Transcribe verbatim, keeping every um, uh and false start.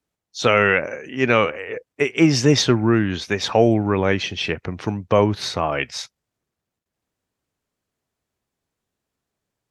So, you know, is this a ruse, this whole relationship, and from both sides?